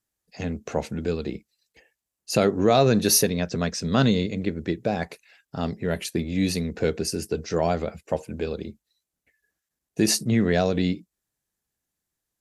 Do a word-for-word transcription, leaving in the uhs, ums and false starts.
and profitability. So rather than just setting out to make some money and give a bit back, um, you're actually using purpose as the driver of profitability. This new reality